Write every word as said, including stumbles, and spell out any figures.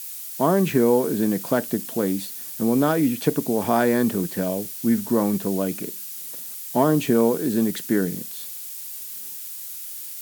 Orange Hill is an eclectic place and while not your typical high-end hotel, we've grown to like it. Orange Hill is an experience.